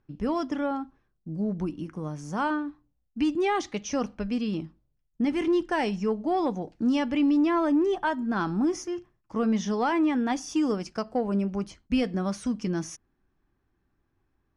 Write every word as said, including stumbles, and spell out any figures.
бедра, губы и глаза. Бедняжка, черт побери! Наверняка ее голову не обременяла ни одна мысль, кроме желания насиловать какого-нибудь бедного сукина.